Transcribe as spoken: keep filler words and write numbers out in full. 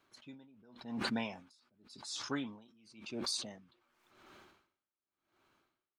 Too many built-in commands, but it's extremely easy to extend.